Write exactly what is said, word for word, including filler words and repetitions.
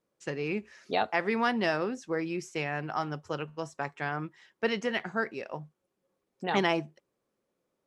city. Yep. Everyone knows where you stand on the political spectrum, but it didn't hurt you. No. And I